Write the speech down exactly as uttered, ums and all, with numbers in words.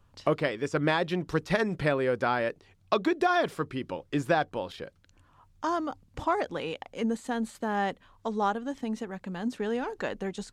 Okay, this imagined pretend paleo diet, a good diet for people. Is that bullshit? Um, partly, in the sense that a lot of the things it recommends really are good. They're just